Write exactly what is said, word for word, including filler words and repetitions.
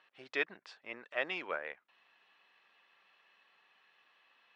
He didn't, in any way.